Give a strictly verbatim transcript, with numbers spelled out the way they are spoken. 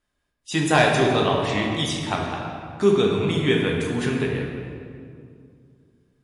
现在就和老师一起看看各个农历月份出生的人。